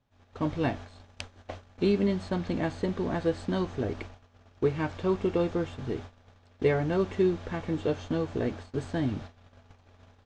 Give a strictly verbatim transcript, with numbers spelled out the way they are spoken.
complex. Even in something as simple as a snowflake, we have total diversity. There are no two patterns of snowflakes the same.